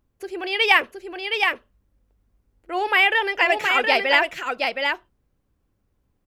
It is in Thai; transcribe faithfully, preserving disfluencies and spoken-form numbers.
ซื้อพิมพ์วันนี้ได้ยังซื้อพิมพ์วันนี้ได้ยังรู้ไหมเรื่องนั้นกลายเป็นข่าวใหญ่ไปแล้วข่าวใหญ่ไปแล้ว